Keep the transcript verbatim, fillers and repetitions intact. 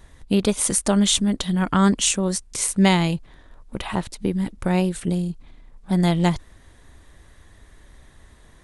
Edith's astonishment and her Aunt Shaw's dismay would have to be met bravely when their letter